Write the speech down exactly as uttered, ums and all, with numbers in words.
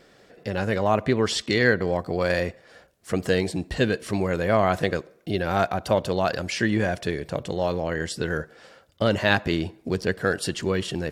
And I think a lot of people are scared to walk away from things and pivot from where they are. I think, you know, I, I talk to a lot, I'm sure you have to, I talk to a lot of lawyers that are unhappy with their current situation. They